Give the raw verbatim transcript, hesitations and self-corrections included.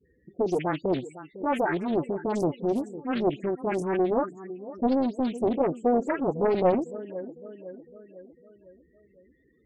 Trên địa bàn tỉnh, giai đoạn hai nghìn không trăm mười chín đến hai nghìn không trăm hai mươi mốt, Thái Nguyên tăng phí đầu tư các hồ bơi lớn.